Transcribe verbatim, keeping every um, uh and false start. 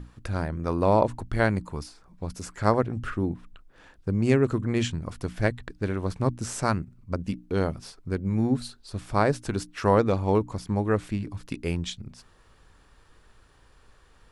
time the law of Copernicus was discovered and proved, the mere recognition of the fact that it was not the sun but the earth that moves sufficed to destroy the whole cosmography of the ancients.